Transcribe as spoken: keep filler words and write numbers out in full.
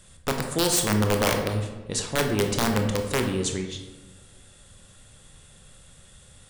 but the full swing of adult life is hardly attained until thirty is reached.